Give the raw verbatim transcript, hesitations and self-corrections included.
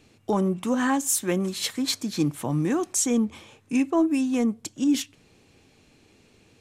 Und du hast, wenn ich richtig informiert bin, überwiegend ist